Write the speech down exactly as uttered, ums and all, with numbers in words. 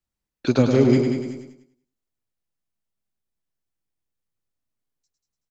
Tout à fait, oui.